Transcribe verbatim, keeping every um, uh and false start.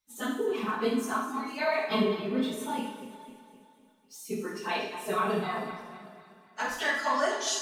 Something happened sophomore year, and we were just like super tight. So I don't know. After college,